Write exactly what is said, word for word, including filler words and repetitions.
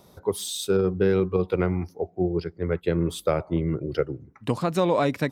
Jako byl, byl trnem v oku, řekněme, těm státním úřadům. Dochádzalo aj k tak